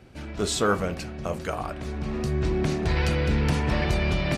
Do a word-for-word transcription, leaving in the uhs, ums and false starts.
the servant of God.